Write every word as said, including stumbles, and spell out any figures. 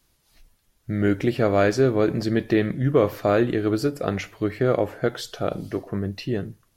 Möglicherweise wollten sie mit dem Überfall ihre Besitzansprüche auf Höxter dokumentieren.